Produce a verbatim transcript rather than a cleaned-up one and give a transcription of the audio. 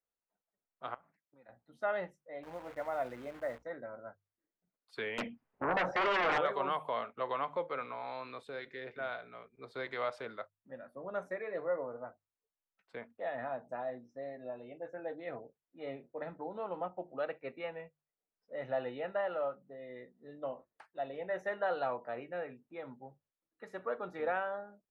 Ajá. Mira, tú sabes, hay un juego que se llama La Leyenda de Zelda, ¿verdad? Sí. Una serie de Lo juegos. conozco, lo conozco, pero no, no sé de qué es la, no, no sé de qué va a Zelda. Mira, son una serie de juegos, ¿verdad? Sí. Que ajá, está el Zelda, La Leyenda de Zelda es viejo. Y, eh, por ejemplo, uno de los más populares que tiene es La Leyenda de, lo, de no, La Leyenda de Zelda, La Ocarina del Tiempo, que se puede considerar